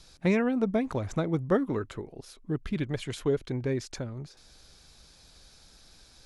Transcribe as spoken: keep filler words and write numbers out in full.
"Hanging around the bank last night with burglar tools," repeated Mister Swift in dazed tones.